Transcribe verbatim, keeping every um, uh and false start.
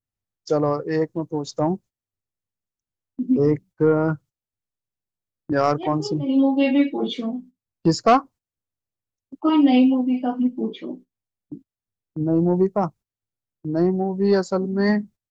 चलो एक मैं पूछता हूँ। एक अ, यार या कौन कोई सी। नई मूवी भी पूछो। किसका। कोई नई मूवी का भी पूछो। नई मूवी का। नई मूवी असल में